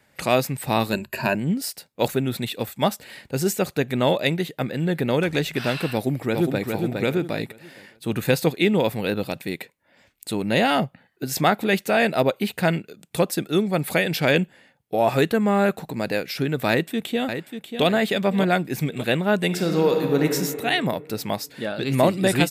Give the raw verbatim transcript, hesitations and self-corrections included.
Straßen fahren kannst, auch wenn du es nicht oft machst. Das ist doch der genau eigentlich am Ende genau der gleiche Gedanke, warum Gravelbike, warum Gravelbike. So, du fährst doch eh nur auf dem Elberadweg. So, naja, es mag vielleicht sein, aber ich kann trotzdem irgendwann frei entscheiden, oh, heute mal, guck mal, der schöne Waldweg hier, Waldweg hier donner ich einfach ja. mal lang. Ist mit einem Rennrad, denkst du so, überlegst es dreimal, ob du das machst. Ja, mit einem Mountainbike hast